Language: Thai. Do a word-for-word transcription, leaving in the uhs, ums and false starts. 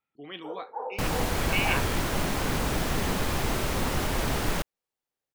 กูไม่รู้อ่ะ